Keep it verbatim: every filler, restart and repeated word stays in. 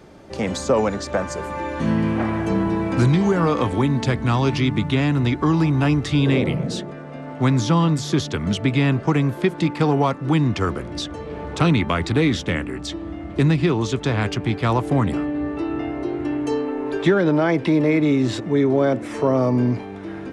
became so inexpensive. The new era of wind technology began in the early nineteen eighties, when Zond Systems began putting fifty kilowatt wind turbines, tiny by today's standards, in the hills of Tehachapi, California. During the nineteen eighties, we went from